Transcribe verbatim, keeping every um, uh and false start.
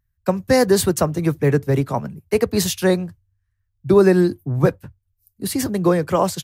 Compare this with something you've played with very commonly. Take a piece of string, do a little whip. You see something going across the